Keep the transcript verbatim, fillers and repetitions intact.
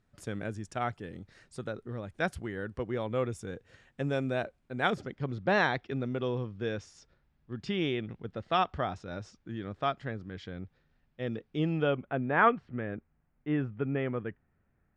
him as he's talking, so that we're like, that's weird, but we all notice it. And then that announcement comes back in the middle of this routine with the thought process, you know, thought transmission, and in the announcement is the name of the